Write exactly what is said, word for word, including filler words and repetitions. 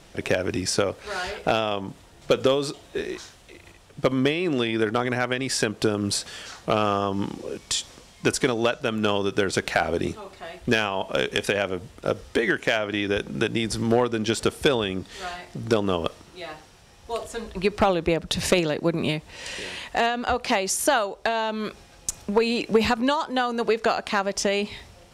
a cavity. So, right. um, but those, but mainly they're not going to have any symptoms um, t that's going to let them know that there's a cavity. Okay. Now, if they have a, a bigger cavity that, that needs more than just a filling, right. they'll know it. Yeah. Well, some, you'd probably be able to feel it, wouldn't you? Yeah. Um, okay, so um, we, we have not known that we've got a cavity